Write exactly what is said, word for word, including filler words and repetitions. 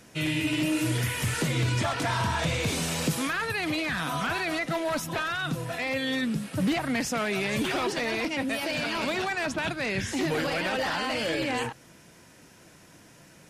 Madre mía, madre mía, ¿cómo está el viernes hoy en COPE? Muy buenas tardes. Muy buenas tardes.